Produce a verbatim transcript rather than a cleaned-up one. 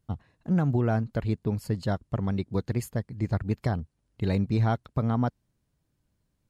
enam bulan terhitung sejak Permendikbudristek diterbitkan. Di lain pihak, pengamat